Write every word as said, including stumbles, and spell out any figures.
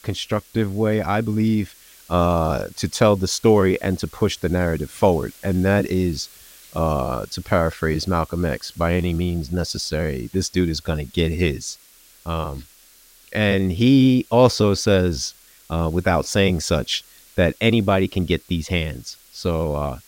constructive way, I believe, uh, to tell the story and to push the narrative forward. And that is, uh, to paraphrase Malcolm X, by any means necessary, this dude is going to get his. Um, and he also says, uh, without saying such, that anybody can get these hands. So uh,